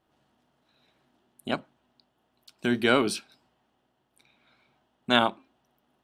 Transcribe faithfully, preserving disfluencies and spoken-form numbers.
Yep, there it goes. Now,